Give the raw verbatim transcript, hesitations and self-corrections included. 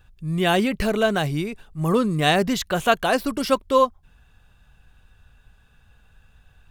न्यायी ठरला नाही म्हणून न्यायाधीश कसा काय सुटू शकतो?